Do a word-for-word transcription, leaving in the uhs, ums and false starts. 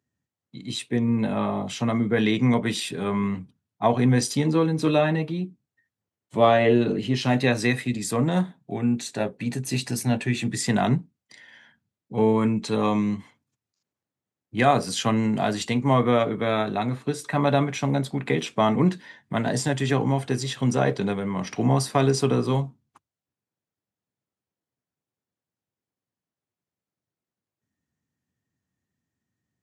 Ich bin, äh, schon am Überlegen, ob ich, ähm, auch investieren soll in Solarenergie, weil hier scheint ja sehr viel die Sonne und da bietet sich das natürlich 'n bisschen an. Und, ähm ja, es ist schon also, ich denke mal, über über lange Frist kann man damit schon ganz gut Geld sparen und man ist natürlich auch immer auf der sicheren Seite, ne, wenn mal Stromausfall ist oder so.